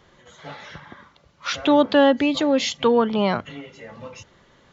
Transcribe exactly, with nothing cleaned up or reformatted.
что ты обиделась что ли